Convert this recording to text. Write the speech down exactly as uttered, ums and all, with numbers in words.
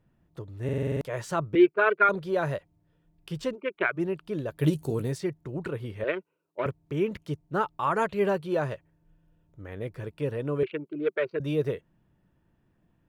तुमने कैसा बेकार काम किया है। किचन के कैबिनेट की लकड़ी कोने से टूट रही है और पेंट कितना आड़ा टेढ़ा किया है। मैंने घर के रेनोवेशन के लिए पैसे दिए थे।